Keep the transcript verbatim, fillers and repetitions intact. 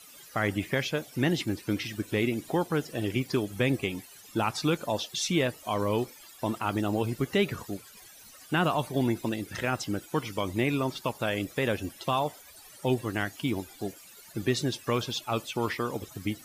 waar je diverse managementfuncties bekleedde in corporate en retail banking, laatstelijk als C F R O van A B N AMRO Hypothekengroep. Na de afronding van de integratie met Fortis Bank Nederland stapte hij in tweeduizend twaalf over naar Kion Groep, een business process outsourcer op het gebied